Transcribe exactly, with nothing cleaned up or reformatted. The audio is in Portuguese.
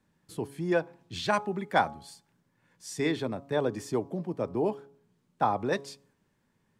Sofia já publicados, seja na tela de seu computador, tablet,